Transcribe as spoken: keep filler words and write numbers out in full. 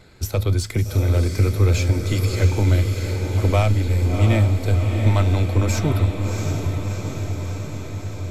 È stato descritto nella letteratura scientifica come probabile, imminente, ma non conosciuto.